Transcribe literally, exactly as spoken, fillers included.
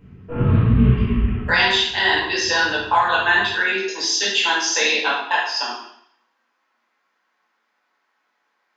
Branch End is in the parliamentary constituency of Hexham.